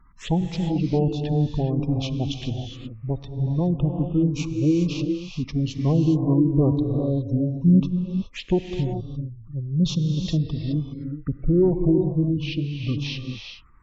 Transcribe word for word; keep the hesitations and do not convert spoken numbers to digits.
Sancho was about terrified to his master, but in light of the prince's voice, which was neither very bad nor very good, stopped him, and listening attentively, the poor heard him sing thus.